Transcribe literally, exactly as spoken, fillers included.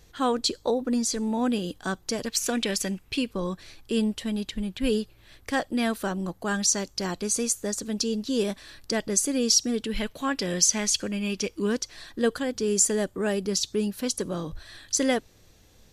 held the opening ceremony of Death of Soldiers and People in twenty twenty-three, Colonel Phạm Ngọc Quang said that this is the seventeenth year that the city's military headquarters has coordinated with localities to celebrate the Spring Festival. Celeb-